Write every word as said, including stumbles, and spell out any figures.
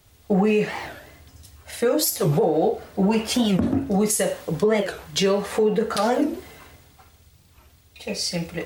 We first of all we clean with a black gel for the color. Just simply